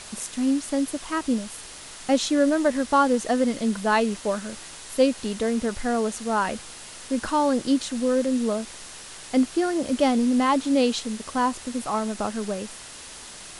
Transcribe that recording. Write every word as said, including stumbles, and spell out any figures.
a strange sense of happiness, as she remembered her father's evident anxiety for her safety during their perilous ride, recalling each word and look, and feeling again in imagination the clasp of his arm about her waist.